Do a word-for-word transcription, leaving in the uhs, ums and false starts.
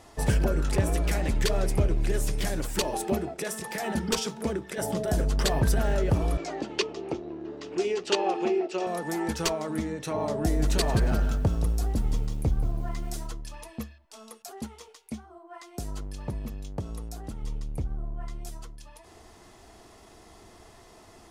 Boah, du klärst dir keine Girls, boah, du klärst dir keine Flaws, boah, du klärst dir keine Mische, boah, du klärst nur deine Props, hey, yo. Real talk, real talk, real talk, real talk, real talk, ja.